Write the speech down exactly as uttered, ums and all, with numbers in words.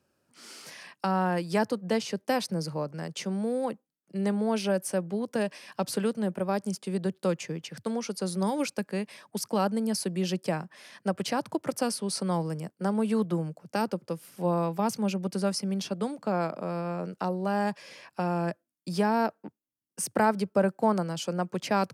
Я тут дещо теж не згодна. Чому не може це бути абсолютною приватністю від оточуючих? Тому що це знову ж таки ускладнення собі життя. На початку процесу усиновлення, на мою думку, та, тобто в вас може бути зовсім інша думка, але я справді переконана, що на початку